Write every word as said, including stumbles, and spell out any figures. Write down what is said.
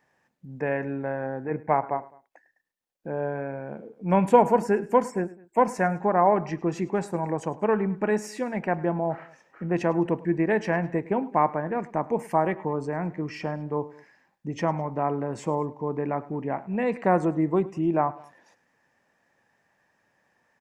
del, del Papa. Eh, non so, forse, forse, forse ancora oggi così, questo non lo so, però l'impressione che abbiamo invece avuto più di recente è che un Papa in realtà può fare cose anche uscendo, diciamo, dal solco della curia. Nel caso di Wojtyla,